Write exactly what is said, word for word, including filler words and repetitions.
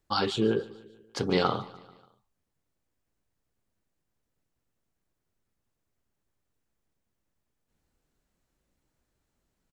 还是怎么样？